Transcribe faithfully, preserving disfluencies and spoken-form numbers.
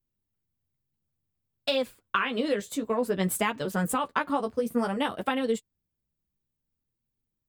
If I knew there's two girls that have been stabbed that was unsolved, I'd call the police and let them know. If I know there's